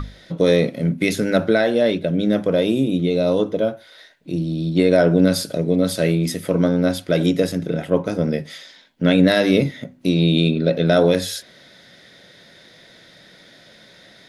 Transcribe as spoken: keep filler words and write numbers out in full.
Puede, empieza en una playa y camina por ahí y llega a otra y llega a algunas, algunas ahí se forman unas playitas entre las rocas donde no hay nadie y la- el agua es